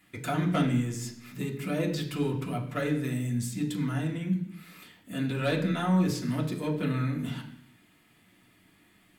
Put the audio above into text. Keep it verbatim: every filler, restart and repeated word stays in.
The companies, they tried to, to apply the in-situ mining, and right now it's not open